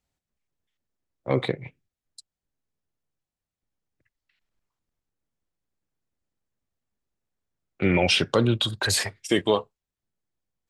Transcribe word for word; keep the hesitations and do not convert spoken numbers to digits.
Ok. Non, je sais pas du tout ce que c'est. C'est quoi?